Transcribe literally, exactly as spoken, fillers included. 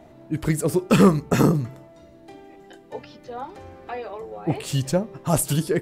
Übrigens auch so... Okita, are you alright? Okita? Hast du dich